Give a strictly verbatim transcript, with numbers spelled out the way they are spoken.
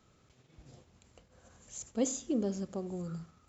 спасибо за погоду